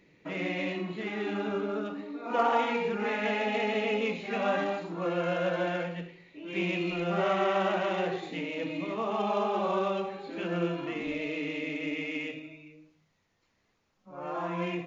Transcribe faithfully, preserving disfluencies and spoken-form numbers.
Into thy gracious word be merciful to me. I